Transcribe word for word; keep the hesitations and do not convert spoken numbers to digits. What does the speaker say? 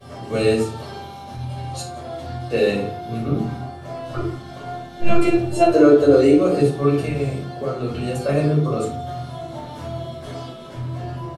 Puedes... Eh, uh-huh. Lo que o sea, te, lo, te lo digo es porque cuando tú ya estás en el proceso